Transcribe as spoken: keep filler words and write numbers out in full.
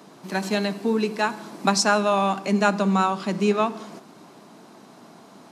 Administraciones públicas basados en datos más objetivos